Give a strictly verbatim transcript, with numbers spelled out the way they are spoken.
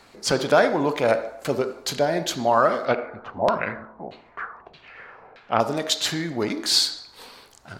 So today we'll look at, for the today and tomorrow, uh, tomorrow, oh, uh, the next two weeks, uh,